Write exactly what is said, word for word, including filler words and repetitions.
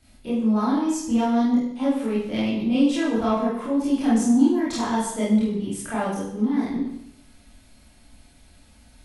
It lies beyond everything. Nature with all her cruelty comes nearer to us than do these crowds of men.